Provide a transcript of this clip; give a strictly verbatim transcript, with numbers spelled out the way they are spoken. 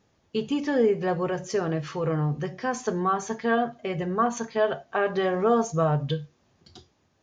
I titoli di lavorazione furono "The Custom Massacre" e "The Massacre at the Rosebud".